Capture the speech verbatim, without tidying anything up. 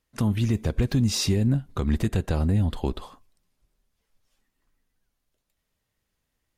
envie l'état platonicienne, comme l'était Atarnée entre autres.